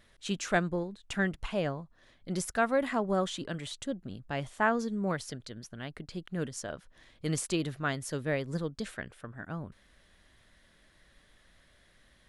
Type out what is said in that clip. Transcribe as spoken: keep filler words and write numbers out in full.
She trembled, turned pale, and discovered how well she understood me by a thousand more symptoms than I could take notice of, in a state of mind so very little different from her own.